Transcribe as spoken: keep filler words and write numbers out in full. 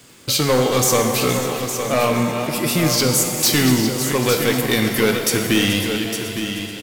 assumption. Um, he's just too prolific and good to be.